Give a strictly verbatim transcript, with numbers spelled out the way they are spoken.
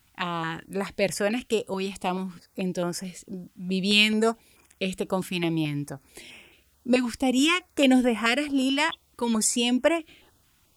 a las personas que hoy estamos entonces viviendo este confinamiento. Me gustaría que nos dejaras, Lila, como siempre,